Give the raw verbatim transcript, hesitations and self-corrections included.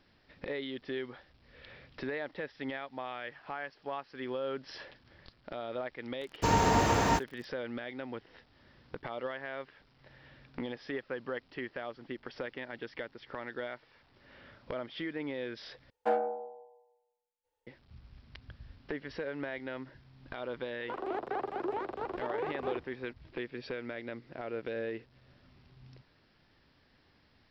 Hey YouTube, today I'm testing out my highest velocity loads uh, that I can make, three fifty-seven Magnum with the powder I have. I'm going to see if they break two thousand feet per second. I just got this chronograph. What I'm shooting is three fifty-seven Magnum out of a, or a hand loaded three fifty-seven Magnum out of a